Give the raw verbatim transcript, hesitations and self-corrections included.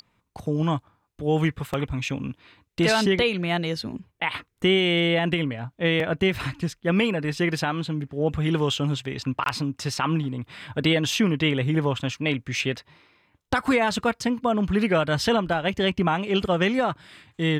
kroner bruger vi på folkepensionen. Det, det var en cirka... del mere end S U'en. Ja, det er en del mere. Øh, og det er faktisk, jeg mener, det er cirka det samme, som vi bruger på hele vores sundhedsvæsen, bare sådan til sammenligning. Og det er en syvende del af hele vores nationalbudget. Der kunne jeg altså godt tænke mig nogle politikere, der selvom der er rigtig, rigtig mange ældre vælgere, øh,